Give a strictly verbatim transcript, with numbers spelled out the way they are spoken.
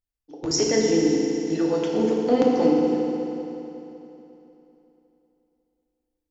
Aux États-Unis, il retrouve Hong Kong.